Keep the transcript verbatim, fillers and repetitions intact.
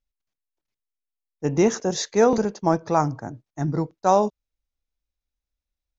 De dichter skilderet mei klanken en brûkt tal fan figueren.